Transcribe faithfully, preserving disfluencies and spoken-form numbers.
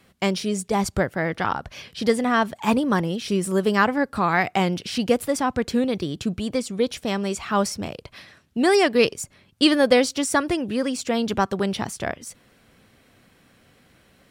and she's desperate for a job. She doesn't have any money. She's living out of her car, and she gets this opportunity to be this rich family's housemaid. Millie agrees, even though there's just something really strange about the Winchesters.